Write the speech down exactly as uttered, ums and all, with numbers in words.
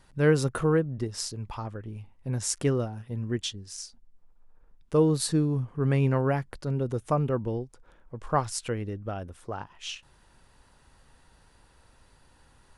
There is a Charybdis in poverty, and a Scylla in riches. Those who remain erect under the thunderbolt are prostrated by the flash.